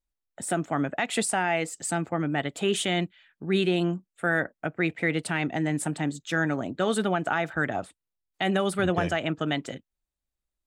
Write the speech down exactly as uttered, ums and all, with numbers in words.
some form of exercise, some form of meditation, reading for a brief period of time, and then sometimes journaling. Those are the ones I've heard of. And those were the okay. ones I implemented.